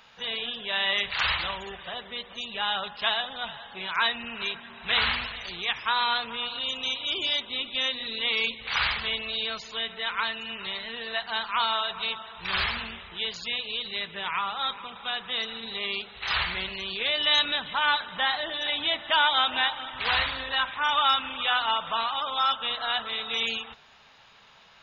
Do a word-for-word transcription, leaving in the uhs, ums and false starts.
لو خبت يا شافي عني من يحاميني تقلي من يصد عني الأعادي من يزيل بعاطفة ذلي من يلم هذا اليتامى والحرم يا باغي أهلي